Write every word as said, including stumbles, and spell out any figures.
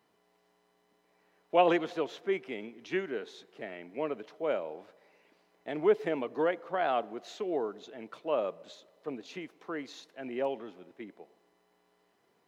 While he was still speaking, Judas came, one of the twelve, and with him a great crowd with swords and clubs from the chief priests and the elders of the people.